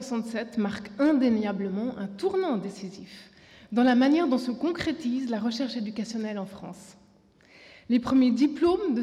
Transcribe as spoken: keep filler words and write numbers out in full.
soixante-sept marque indéniablement un tournant décisif dans la manière dont se concrétise la recherche éducationnelle en France. Les premiers diplômes de